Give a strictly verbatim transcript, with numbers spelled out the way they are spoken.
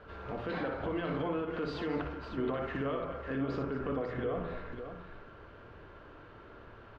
En fait, la première grande adaptation de Dracula, elle ne s'appelle pas Dracula.